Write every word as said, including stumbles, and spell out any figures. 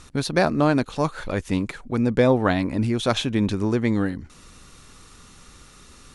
It was about nine o'clock, I think, when the bell rang and he was ushered into the living room.